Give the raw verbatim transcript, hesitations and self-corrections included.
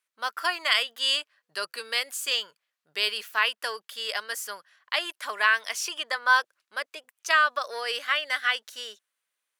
ꯃꯈꯣꯏꯅ ꯑꯩꯒꯤ ꯗꯣꯀꯨꯃꯦꯟꯠꯁꯤꯡ ꯚꯦꯔꯤꯐꯥꯏ ꯇꯧꯈꯤ ꯑꯃꯁꯨꯡ ꯑꯩ ꯊꯧꯔꯥꯡ ꯑꯁꯤꯒꯤꯗꯃꯛ ꯃꯇꯤꯛ ꯆꯥꯕ ꯑꯣꯏ ꯍꯥꯏꯅ ꯍꯥꯏꯈꯤ꯫